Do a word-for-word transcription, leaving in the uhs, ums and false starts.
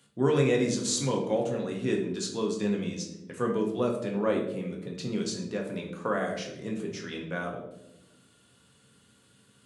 Whirling eddies of smoke alternately hid and disclosed enemies, and from both left and right came the continuous and deafening crash of infantry in battle.